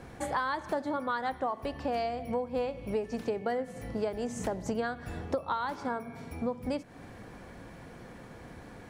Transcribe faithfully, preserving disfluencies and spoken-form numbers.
आज का जो हमारा टॉपिक है वो है वेजिटेबल्स यानी सब्जियां। तो आज हम मुख्तलिफ